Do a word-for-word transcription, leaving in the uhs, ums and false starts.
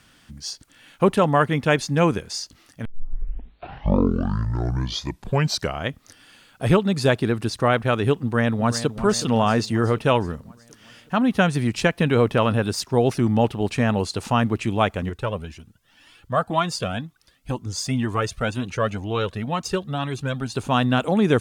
Hotel marketing types know this, and known as the points guy, a Hilton executive described how the Hilton brand wants to personalize your hotel room. How many times have you checked into a hotel and had to scroll through multiple channels to find what you like on your television? Mark Weinstein, Hilton's Senior Vice President in charge of loyalty, wants Hilton Honors members to find not only their